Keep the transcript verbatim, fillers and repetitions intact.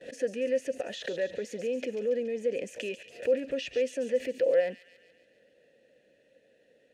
së dielës së Pashkëve, presidenti Volodymyr Zelenski poli për shpresën dhe fitoren.